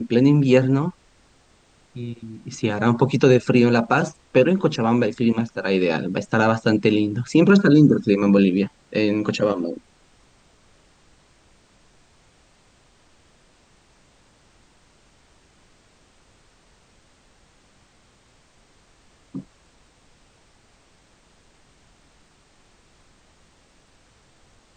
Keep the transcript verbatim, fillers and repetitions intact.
en pleno invierno y, y sí, hará un poquito de frío en La Paz, pero en Cochabamba el clima estará ideal, va- estará bastante lindo. Siempre está lindo el clima en Bolivia, en Cochabamba.